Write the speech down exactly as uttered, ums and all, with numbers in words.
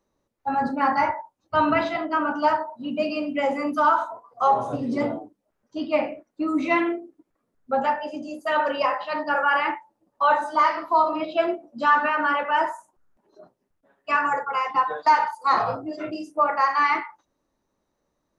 समझ में आता है? कंबशन का मतलब heating in presence of oxygen, ठीक है। फ्यूजन मतलब किसी चीज से हम रिएक्शन करवा रहे हैं, और स्लैग फॉर्मेशन जहाँ पे हमारे पास क्या वर्ड पढ़ाया था, फ्लक्स, हाँ, इम्प्यूरिटीज को हटाना है,